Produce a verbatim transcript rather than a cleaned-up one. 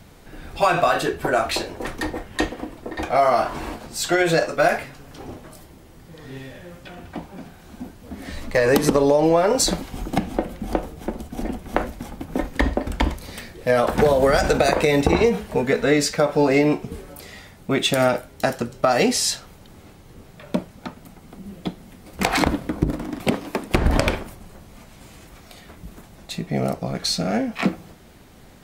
High budget production. Alright, screws out the back. Okay, these are the long ones. Now, while we're at the back end here, we'll get these couple in, which are at the base. Tip him up like so.